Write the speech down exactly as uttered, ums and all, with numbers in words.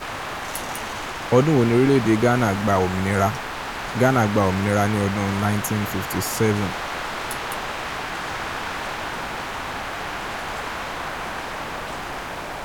Ọdún wo ni orílẹ̀-èdè Ghana gba òmìnira? Ghana gba òmìnira ní ọdún nineteen fifty-seven.